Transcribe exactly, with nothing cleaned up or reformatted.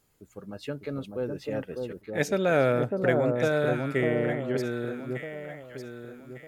Información que nos puedes decir al respecto. Esa es la pregunta que yo